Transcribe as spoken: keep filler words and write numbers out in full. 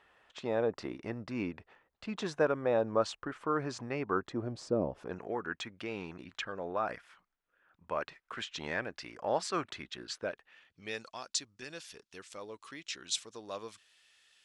Christianity, indeed, teaches that a man must prefer his neighbor to himself in order to gain eternal life. But Christianity also teaches that men ought to benefit their fellow creatures for the love of God.